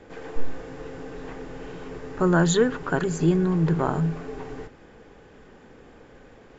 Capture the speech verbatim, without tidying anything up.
положи в корзину два